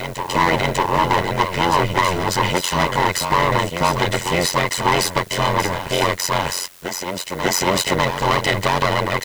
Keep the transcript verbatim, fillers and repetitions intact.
carried into orbit in the Palin Bay was a hitchhiker experiment called the Diffuse X-ray Spectrometer, D X S. This instrument, this instrument collected data and